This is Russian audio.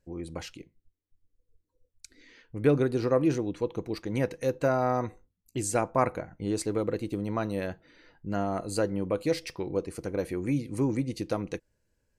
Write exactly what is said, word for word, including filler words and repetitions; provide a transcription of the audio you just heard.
из башки. В Белгороде журавли живут, фотка пушка. Нет, это из зоопарка. И если вы обратите внимание на заднюю бакешечку в этой фотографии, вы увидите там